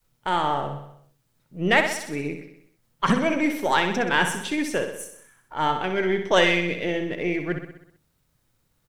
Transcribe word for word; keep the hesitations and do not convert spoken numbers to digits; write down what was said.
Uh, next week, I'm going to be flying to Massachusetts. Um, I'm going to be playing in a